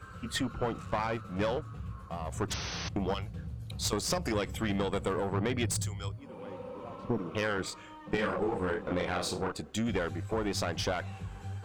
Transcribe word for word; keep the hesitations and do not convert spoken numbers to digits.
two point five mil uh, for one, so something like three mil that they're over. Maybe it's two mil. Either way, splitting hairs, they are over it, and they have some work to do there before they sign Shaq.